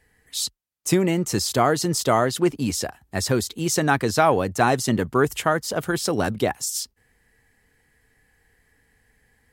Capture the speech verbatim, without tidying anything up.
Tune in to Stars and Stars with Issa as host Issa Nakazawa dives into birth charts of her celeb guests.